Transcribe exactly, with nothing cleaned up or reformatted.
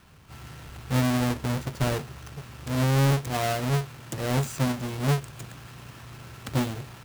and we're going to type U I S C D B.